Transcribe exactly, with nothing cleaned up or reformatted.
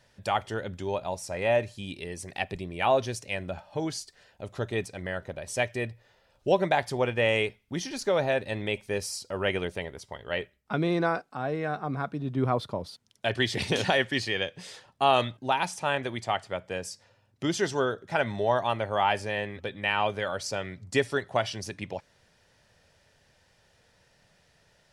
Doctor Abdul El-Sayed. He is an epidemiologist and the host of Crooked's America Dissected. Welcome back to What a Day. We should just go ahead and make this a regular thing at this point, right? I mean, I, I, uh, I'm happy to do house calls. I appreciate it. I appreciate it. Um, last time that we talked about this, boosters were kind of more on the horizon, but now there are some different questions that people